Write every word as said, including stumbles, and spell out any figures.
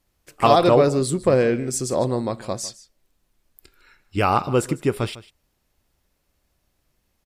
Gerade glaub, bei so Superhelden ist das auch nochmal krass. Ja, aber es gibt ja verschiedene